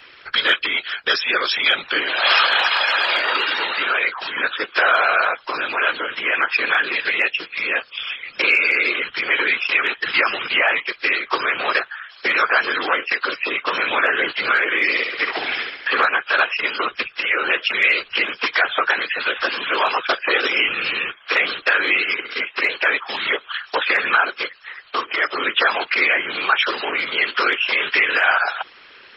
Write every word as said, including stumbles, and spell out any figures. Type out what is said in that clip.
Pinetti decía lo siguiente: el veintinueve de julio se está conmemorando el Día Nacional de V I H SIDA. Eh, el primero de diciembre es el Día Mundial que se conmemora, pero acá en Uruguay se, se conmemora el veintinueve de julio. Se van a estar haciendo testeos de H I V, que en este caso acá en el Centro de Salud lo vamos a hacer el treinta de julio, o sea el martes, porque aprovechamos que hay un mayor movimiento de gente en la